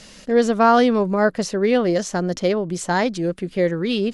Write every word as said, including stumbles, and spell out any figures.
There is a volume of Marcus Aurelius on the table beside you if you care to read.